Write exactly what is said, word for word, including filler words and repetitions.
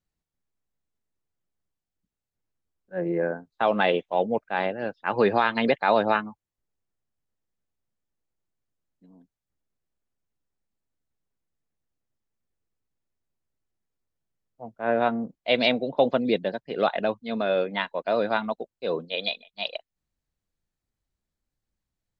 Rồi ờ, sau này có một cái là cá hồi hoang, anh biết cá hồi hoang không? Ừ. Không, cá hồi hoang em em cũng không phân biệt được các thể loại đâu, nhưng mà nhạc của cá hồi hoang nó cũng kiểu nhẹ nhẹ nhẹ nhẹ.